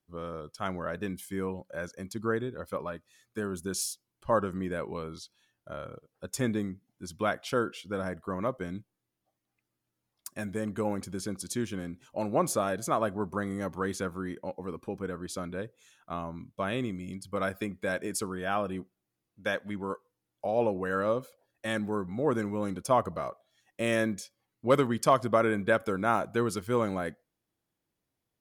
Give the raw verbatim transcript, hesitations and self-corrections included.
a time where I didn't feel as integrated. I felt like there was this part of me that was uh, attending this Black church that I had grown up in, and then going to this institution. And on one side, it's not like we're bringing up race every over the pulpit every Sunday um, by any means, but I think that it's a reality that we were all aware of and were more than willing to talk about. And whether we talked about it in depth or not, there was a feeling like